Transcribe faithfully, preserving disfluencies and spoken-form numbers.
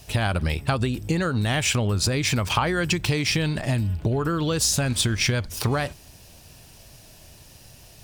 Academy, how the internationalization of higher education and borderless censorship threaten